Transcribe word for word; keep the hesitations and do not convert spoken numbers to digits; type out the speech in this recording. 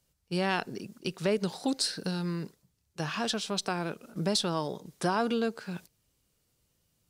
Ja, ik, ik weet nog goed. Um, de huisarts was daar best wel duidelijk.